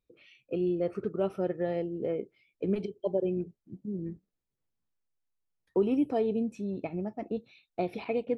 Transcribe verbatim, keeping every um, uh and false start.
الفوتوغرافر، الميديا كفرنج. قولي لي طيب انت يعني مثلا ايه، آه، في حاجه كده